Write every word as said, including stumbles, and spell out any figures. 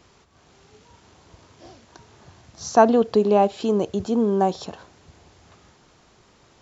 салют или афина иди нахер